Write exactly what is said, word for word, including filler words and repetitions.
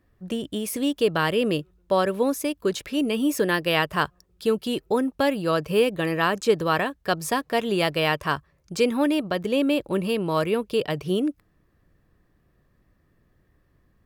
दी ईस्वी के बारे में पौरवों से कुछ भी नहीं सुना गया था क्योंकि उन पर यौधेय गणराज्य द्वारा कब्ज़ा कर लिया गया था, जिन्होंने बदले में उन्हें मौर्यों के अधीन